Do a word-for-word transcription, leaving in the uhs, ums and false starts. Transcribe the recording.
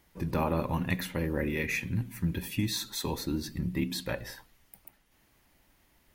The data on X-ray radiation from diffuse sources in deep space.